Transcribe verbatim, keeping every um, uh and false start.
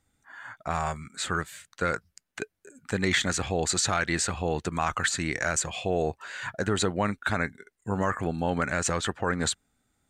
um, sort of the, the the nation as a whole, society as a whole, democracy as a whole. There was a one kind of remarkable moment as I was reporting this